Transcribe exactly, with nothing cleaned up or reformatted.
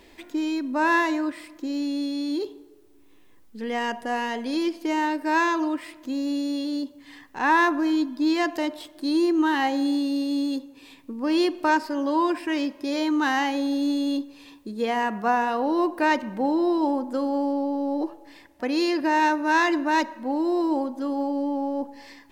Баюшки, взлеталися галушки, а вы, деточки мои, вы послушайте мои, я баукать буду, приговаривать буду.